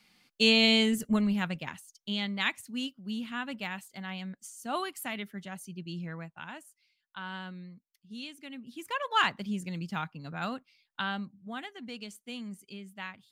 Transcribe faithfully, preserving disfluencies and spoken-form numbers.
is when we have a guest. And next week we have a guest, and I am so excited for Jesse to be here with us. Um, he is going to be, he's got a lot that he's going to be talking about. Um, one of the biggest things is that